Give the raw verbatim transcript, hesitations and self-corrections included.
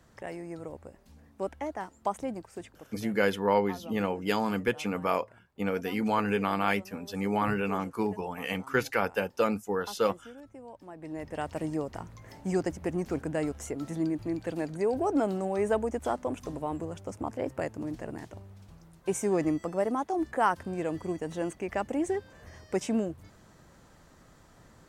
краю Европы. Вот это последний кусочек. You guys were always, you know, yelling and bitching about, you know, that you wanted it on iTunes and you wanted it on Google, and Chris got that done for us. So мобильный оператор Йота. Йота теперь не только дает всем безлимитный интернет где угодно, но и заботится о том, чтобы вам было что смотреть по этому интернету. И сегодня мы поговорим о том, как миром крутят женские капризы, почему